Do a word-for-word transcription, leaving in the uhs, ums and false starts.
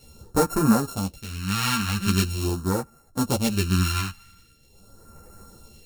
Facilement s'entraîner, manquer de yoga, incapable de bouger.